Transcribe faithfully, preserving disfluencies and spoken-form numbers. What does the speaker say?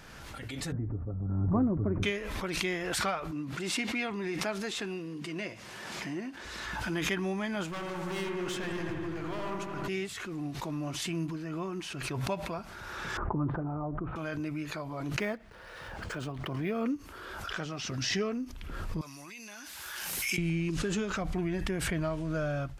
En quin sentit ho fan? Bueno, perquè, perquè esclar, en principi els militars deixen diner. Eh? En aquell moment es van obrir una sèrie de bodegons petits, com, com els cinc bodegons aquí al poble, començant a l'Alto Salet n'hi havia el Blanquet, a casa el Torrión, a casa Asunción, la Molina, i em penso que Cal Plominet també feien alguna cosa de